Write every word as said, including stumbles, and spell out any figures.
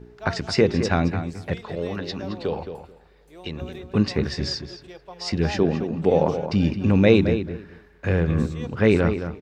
acceptere den tanke, at corona ligesom udgjorde en undtagelsessituation, hvor de normale øh, regler